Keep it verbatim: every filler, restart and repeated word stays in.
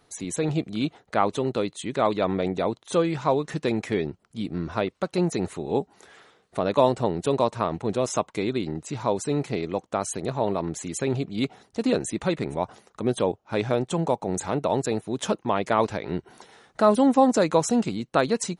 時星協議，教宗對主教任命有最後嘅決定權，而唔係北京政府。梵蒂岡同中國談判咗十幾年之後，星期六達成一項臨時性協議。一啲人士批評話，咁樣做係向中國共產黨政府出賣教廷。教宗方濟各星期二第一次